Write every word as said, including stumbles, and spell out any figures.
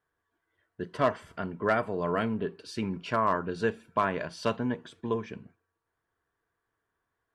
The turf and gravel around it seemed charred as if by a sudden explosion.